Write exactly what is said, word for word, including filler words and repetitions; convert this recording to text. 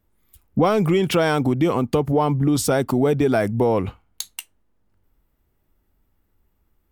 One green triangle dey on top one blue circle wey dey like ball.